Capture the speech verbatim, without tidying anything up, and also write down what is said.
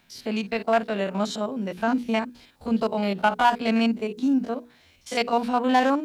Felipe cuarto el Hermoso de Francia, junto con el Papa Clemente quinto, se confabularon